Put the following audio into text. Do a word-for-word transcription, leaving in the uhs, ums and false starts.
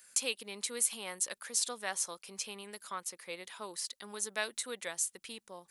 taken into his hands a crystal vessel containing the consecrated host, and was about to address the people.